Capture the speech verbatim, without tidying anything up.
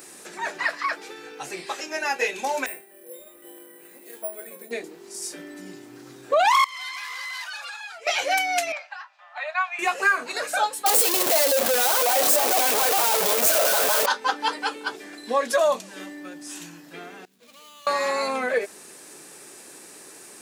Ah, sige, pakinggan natin. Moment. Yung paborito niya. Ayun na, iyak na. Ilang songs pang singing Telegram? Five songs and five albums. Morjo!